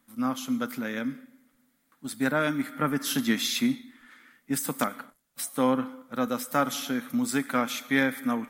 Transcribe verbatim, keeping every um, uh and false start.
w naszym Betlejem. Uzbierałem ich prawie trzydzieści. Jest to tak, pastor, rada starszych, muzyka, śpiew, nauczyciel,